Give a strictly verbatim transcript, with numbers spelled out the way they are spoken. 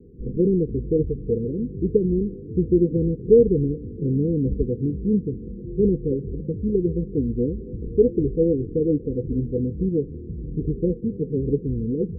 que fueron los que ustedes esperaban, y también si ustedes van a ordenar o no en este dos mil quince. Bueno, chavos, hasta aquí les dejo este video. Espero que les haya gustado y parecido informativo. Si fue así, pues favor déjenme un like